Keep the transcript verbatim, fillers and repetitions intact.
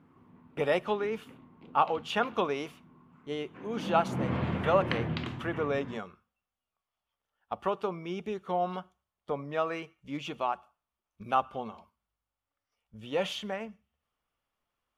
Kdekoliv a o čemkoliv je úžasné, velké privilegium. A proto my bychom to měli využívat naplno. Věřme,